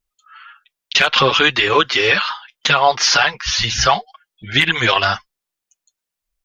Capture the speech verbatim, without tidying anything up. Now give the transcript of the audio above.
quatre rue des Audières, quarante-cinq, six cents, Villemurlin